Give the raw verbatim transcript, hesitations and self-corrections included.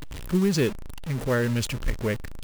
"Who is it?" inquired Mister Pickwick.